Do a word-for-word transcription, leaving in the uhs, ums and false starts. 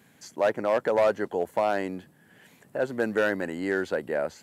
It's like an archaeological find. It hasn't been very many years, I guess.